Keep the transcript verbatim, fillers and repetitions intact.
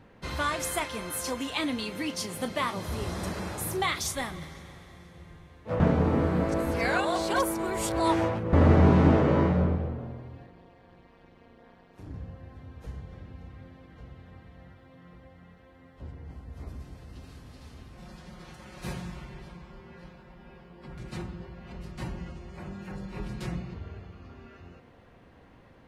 Five seconds till the enemy reaches the battlefield. Smash them!